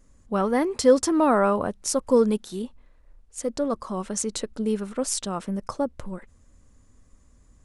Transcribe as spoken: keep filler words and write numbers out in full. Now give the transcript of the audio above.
"Well then, till tomorrow at Sokolniki," said Dólokhov as he took leave of Rostov in the club port.